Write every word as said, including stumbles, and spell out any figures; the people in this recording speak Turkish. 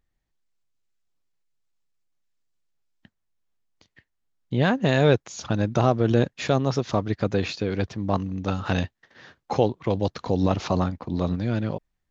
Yani evet, hani daha böyle şu an nasıl fabrikada işte üretim bandında hani kol robot kollar falan kullanılıyor. Hani o